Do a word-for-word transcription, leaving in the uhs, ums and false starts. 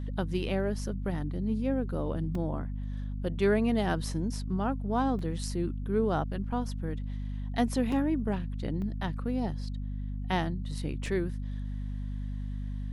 of the heiress of Brandon a year ago and more, but during an absence Mark Wilder's suit grew up and prospered, and Sir Harry Bracton acquiesced, and, to say truth,